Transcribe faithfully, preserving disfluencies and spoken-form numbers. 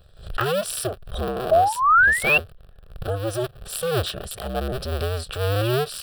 I suppose, he said, there was a sensuous element in these dreams.